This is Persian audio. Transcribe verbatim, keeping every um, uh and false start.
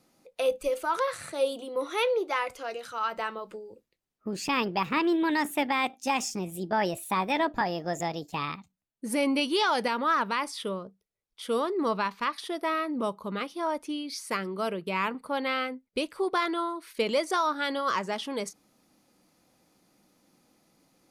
اتفاق خیلی مهمی در تاریخ آدما بود. هوشنگ به همین مناسبت جشن زیبای سده را پایه‌گذاری کرد. زندگی آدما عوض شد چون موفق شدن با کمک آتیش سنگا رو گرم کنن، بکوبن و فلز آهن رو ازشون است.